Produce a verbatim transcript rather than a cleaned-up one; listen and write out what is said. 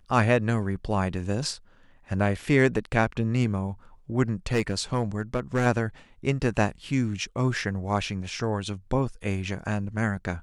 I had no reply to this, and I feared that Captain Nemo wouldn't take us homeward, but rather into that huge ocean washing the shores of both Asia and America.